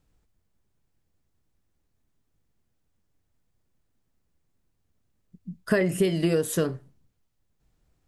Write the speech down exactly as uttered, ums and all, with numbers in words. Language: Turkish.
Kaliteli diyorsun.